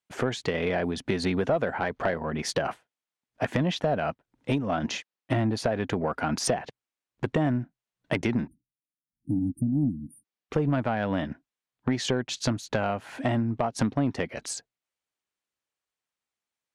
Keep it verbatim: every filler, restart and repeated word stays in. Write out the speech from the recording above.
First day, I was busy with other high-priority stuff. I finished that up, ate lunch, and decided to work on set. But then, I didn't. Played my violin, researched some stuff, and bought some plane tickets.